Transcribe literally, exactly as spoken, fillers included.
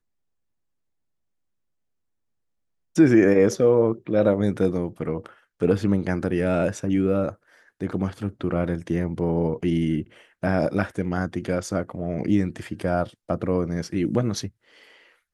Sí, sí, de eso claramente no, pero, pero sí me encantaría esa ayuda de cómo estructurar el tiempo y ah, las temáticas, a cómo identificar patrones y bueno, sí.